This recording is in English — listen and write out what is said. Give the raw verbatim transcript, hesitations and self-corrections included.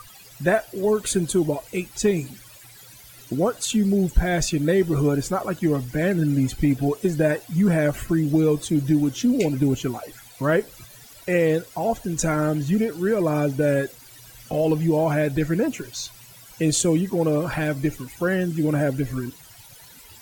that works until about eighteen. Once you move past your neighborhood, it's not like you're abandoning these people. It's that you have free will to do what you want to do with your life, right? And oftentimes you didn't realize that all of you all had different interests. And so you're going to have different friends. You're going to have different